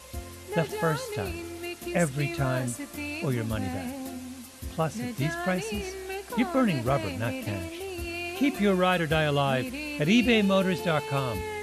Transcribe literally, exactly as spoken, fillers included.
The first time, every time, or your money back. Plus, at these prices, you're burning rubber, not cash. Keep your ride or die alive at ebay motors dot com.